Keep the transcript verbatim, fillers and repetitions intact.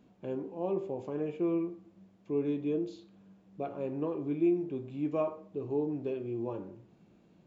I'm all for financial prudence but I'm not willing to give up the home that we want